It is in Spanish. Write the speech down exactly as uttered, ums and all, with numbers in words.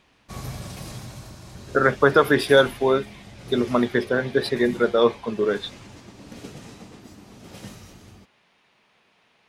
La respuesta oficial fue que los manifestantes serían tratados con dureza.